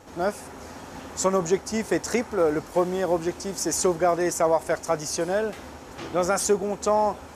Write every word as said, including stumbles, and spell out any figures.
Son objectif est triple. Le premier objectif, c'est sauvegarder les savoir-faire traditionnels. Dans un second temps,